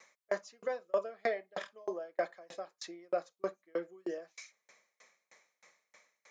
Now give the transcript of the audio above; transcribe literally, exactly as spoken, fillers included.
Etifeddodd yr hen dechnoleg ac aeth ati i ddatblygu'r fwyell.